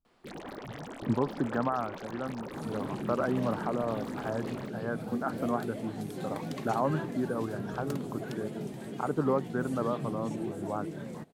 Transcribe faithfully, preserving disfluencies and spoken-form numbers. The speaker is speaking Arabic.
بص، الجامعة تقريبا لو هختار أي مرحلة في حياتي فهي هتكون أحسن واحدة فيهم بصراحة، لعوامل كتير أوي. يعني حاسس كنت عارف اللي هو كبرنا بقى خلاص، ووعي